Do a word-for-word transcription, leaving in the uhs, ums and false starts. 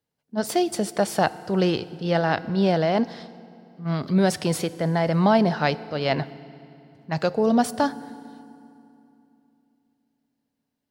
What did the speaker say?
No se itse asiassa tässä tuli vielä mieleen mm, myöskin sitten näiden mainehaittojen näkökulmasta.